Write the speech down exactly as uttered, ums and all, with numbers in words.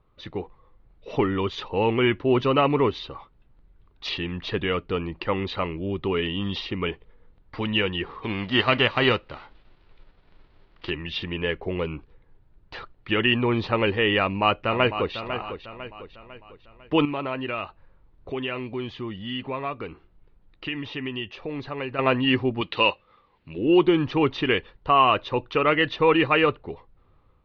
지고 홀로 성을 보전함으로써 침체되었던 경상우도의 인심을 분연히 흥기하게 하였다. 김시민의 공은 특별히 논상을 해야 마땅할 것이다. 뿐만 아니라 곤양군수 이광학은 김시민이 총상을 당한 이후부터 모든 조치를 다 적절하게 처리하였고